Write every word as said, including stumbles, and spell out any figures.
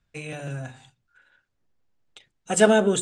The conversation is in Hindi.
ये, अच्छा मैं पूछ